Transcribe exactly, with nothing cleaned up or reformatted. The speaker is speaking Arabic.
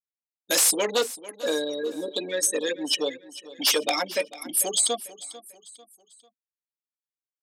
بس برضك آه، النقطة اللي أنا لسه قايلها من شوية، مش هيبقى عندك الفرصة